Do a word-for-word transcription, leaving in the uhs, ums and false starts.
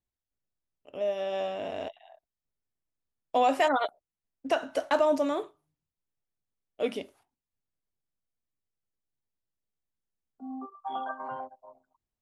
Euh, On va faire un... T'as- t'as- Ah, pardon, t'en as un? Ok.